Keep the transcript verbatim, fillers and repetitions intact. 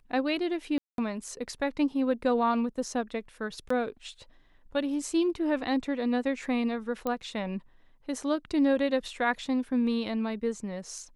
I waited a few moments, expecting he would go on with the subject first broached, but he seemed to have entered another train of reflection. His look denoted abstraction from me and my business.